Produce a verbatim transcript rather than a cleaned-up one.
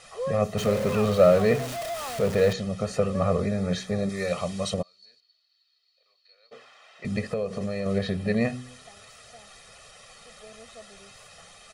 يحط شوية الرز عليه، شوية العيش المكسر المحروقين الناشفين اللي يحمصوا مع الزيت، يديك طبق طومية مجاش الدنيا.